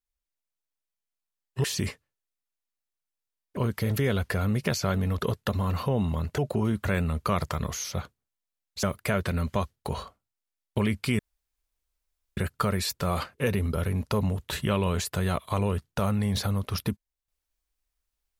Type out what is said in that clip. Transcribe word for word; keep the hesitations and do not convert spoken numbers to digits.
Miksi? Oikein vieläkään, mikä sai minut ottamaan homman Tuku-Ykrennan kartanossa. Se käytännön pakko. Oli kiire karistaa Edinburghin tomut jaloista ja aloittaa niin sanotusti